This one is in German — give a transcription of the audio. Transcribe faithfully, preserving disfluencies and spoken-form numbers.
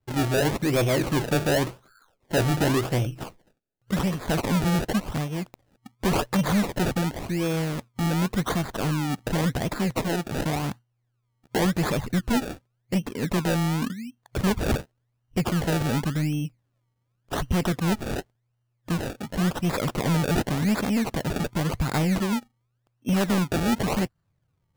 Wie oder weißen Koffer war super lokal. Jedenfalls eine gewisse Frage. Das heißt, dass man für eine Mitgliedschaft einen kleinen Beitrag zahlt für ordentlich was übrig unter den Clubs, beziehungsweise unter den Supporter-Clubs. Das klingt nicht auf der M L S gar nicht anders, da ist es glaube ich bei allen so. Ja, dann bringt es halt